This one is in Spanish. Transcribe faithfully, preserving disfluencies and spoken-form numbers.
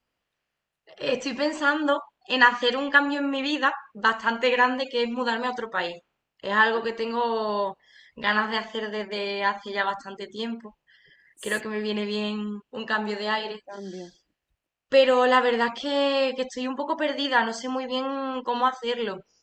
Estoy pensando en hacer un cambio en mi vida bastante grande, que es mudarme a otro país. Es algo que tengo ganas de hacer desde hace ya bastante tiempo. Creo que me viene bien un cambio de aire. Cambio. Pero la verdad es que, que estoy un poco perdida, no sé muy bien cómo hacerlo.